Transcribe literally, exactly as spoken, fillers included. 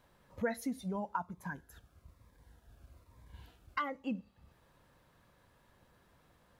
presses your appetite. And it